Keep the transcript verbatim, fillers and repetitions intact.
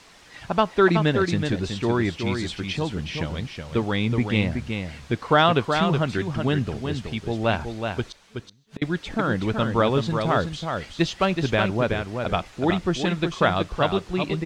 About thirty About minutes thirty into the story into the of Jesus for Children showing, showing, the rain, the began. rain began. The crowd the of two hundred dwindled as people left, but, but they returned with umbrellas and tarps. Despite, Despite the bad weather, the bad weather about forty percent of the crowd publicly indicated